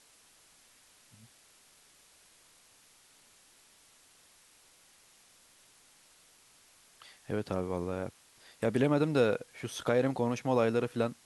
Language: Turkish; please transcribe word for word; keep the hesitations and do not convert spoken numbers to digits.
Evet abi vallahi ya. Ya bilemedim de şu Skyrim konuşma olayları falan